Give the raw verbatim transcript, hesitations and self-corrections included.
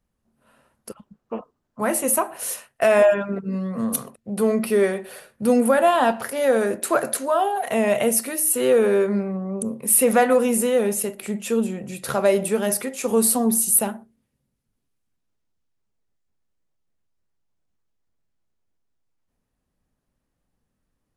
Ouais, c'est ça. Euh, donc, euh, donc voilà, après, euh, toi, toi euh, est-ce que c'est euh, c'est valoriser euh, cette culture du, du travail dur? Est-ce que tu ressens aussi ça?